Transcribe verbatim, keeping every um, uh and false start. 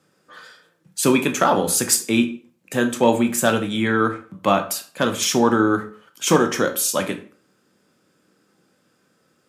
So we can travel six, eight, ten, twelve weeks out of the year, but kind of shorter, shorter trips. Like it,